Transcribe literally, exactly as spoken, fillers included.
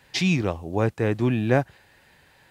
تشير وتدل